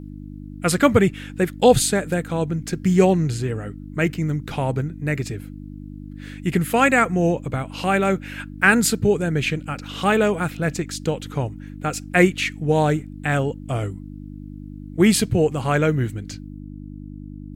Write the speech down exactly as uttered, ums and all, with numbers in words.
As a company, they've offset their carbon to beyond zero, making them carbon negative. You can find out more about Hylo and support their mission at hylo athletics dot com. That's H Y L O. We support the Hylo movement.